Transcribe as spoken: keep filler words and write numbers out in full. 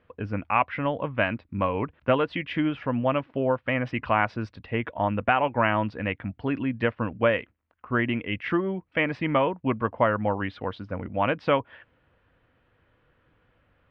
is an optional event mode that lets you choose from one of four fantasy classes to take on the battlegrounds in a completely different way. Creating a true fantasy mode would require more resources than we wanted, so